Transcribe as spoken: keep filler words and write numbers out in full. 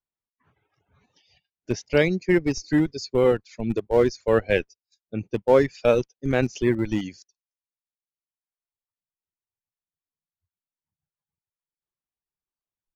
The stranger withdrew the sword from the boy's forehead, and the boy felt immensely relieved.